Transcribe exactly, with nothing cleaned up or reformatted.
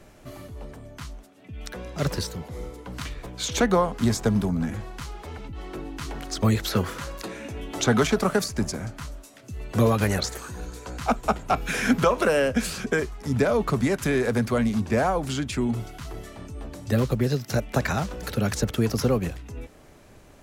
Artystą. Z czego jestem dumny? Z moich psów. Czego się trochę wstydzę? Bałaganiarstwa. Dobre. Ideał kobiety, ewentualnie ideał w życiu? Ideał kobiety to ta, taka, która akceptuje to, co robię.